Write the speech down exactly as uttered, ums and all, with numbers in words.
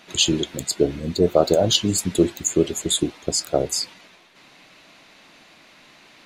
Die geschilderten Experimente war der anschließend durchgeführte Versuch Pascals.